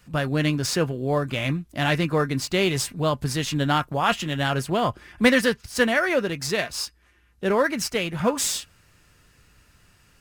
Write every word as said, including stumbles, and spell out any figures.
by winning the Civil War game, and I think Oregon State is well positioned to knock Washington out as well. I mean, there's a scenario that exists that Oregon State hosts